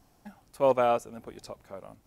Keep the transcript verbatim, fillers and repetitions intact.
twelve hours, and then put your top coat on.